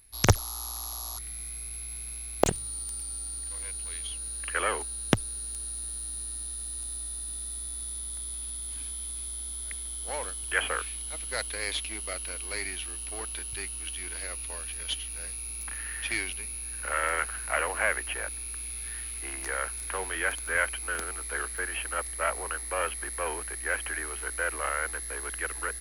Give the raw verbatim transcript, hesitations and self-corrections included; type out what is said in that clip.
Go ahead, please. Hello. Walter. Yes, sir. I forgot to ask you about that lady's report that Dick was due to have for us yesterday, Tuesday. Uh, I don't have it yet. He uh, told me yesterday afternoon that they were finishing up that one and Busby both, that yesterday was their deadline, that they would get them written